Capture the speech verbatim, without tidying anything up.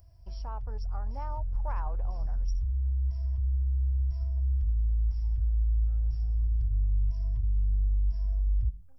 Shoppers are now proud owners.